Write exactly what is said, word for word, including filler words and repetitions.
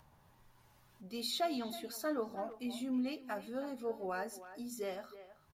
Des Chaillons-sur-Saint-Laurent est jumelée à Veurey-Voroize, Isère.